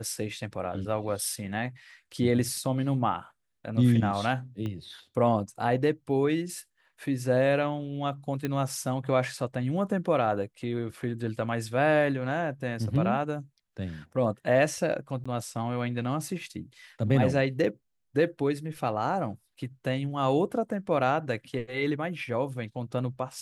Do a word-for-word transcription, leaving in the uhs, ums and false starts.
seis temporadas, algo Isso. assim, né? Que ele Uhum. some no mar, é no final, Isso. né? Isso. Pronto. Aí depois fizeram uma continuação que eu acho que só tem uma temporada, que o filho dele tá mais velho, né? Tem essa Uhum. parada. Tem. Pronto. Essa continuação eu ainda não assisti. Também Mas não. aí de- depois me falaram que tem uma outra temporada que é ele mais jovem, contando o